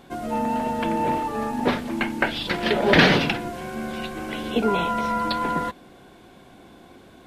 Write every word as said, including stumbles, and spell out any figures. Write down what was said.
Isn't it?